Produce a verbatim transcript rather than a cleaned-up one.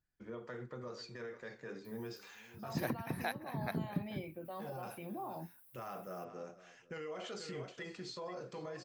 Eu pego um pedacinho, era quequezinho, mas Dá um assim, pedacinho bom, né, amigo? Dá um pedacinho bom. dá, dá, dá. Não, eu acho assim, que tem que só tomar